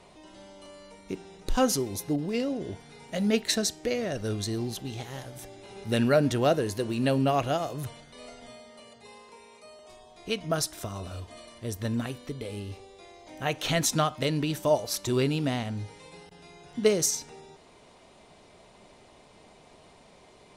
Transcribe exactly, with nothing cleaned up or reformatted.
It puzzles the will, and makes us bear those ills we have, then run to others that we know not of. It must follow, as the night the day, I canst not then be false to any man. This